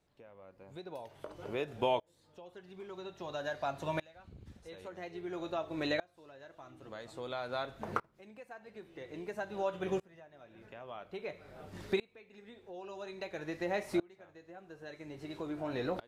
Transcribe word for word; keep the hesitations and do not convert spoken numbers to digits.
क्या बात है, विद बॉक्स विद बॉक्स चौसठ जीबी लोगे तो चौदह हजार पाँच सौ का मिलेगा, एक सौ अठाईस जीबी लोगे तो आपको मिलेगा सोलह हजार पाँच सौ भाई, सोलह हजार। इनके साथ भी गिफ्ट है, इनके साथ भी वॉच बिल्कुल फ्री जाने वाली है। क्या बात, ठीक है। Prepaid delivery all over India कर देते हैं, सीओडी कर देते हैं हम, दस हजार के नीचे की कोई भी फोन ले लो